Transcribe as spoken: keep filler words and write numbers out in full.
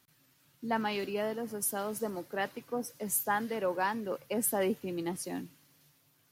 La mayoría de los estados democráticos están derogando esta discriminación.